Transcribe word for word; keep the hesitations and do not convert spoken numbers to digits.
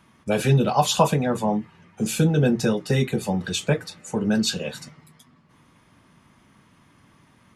Wij vinden de afschaffing ervan een fundamenteel teken van respect voor de mensenrechten.